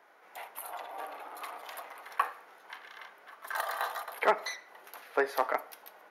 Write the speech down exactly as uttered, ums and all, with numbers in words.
Go. Play soccer.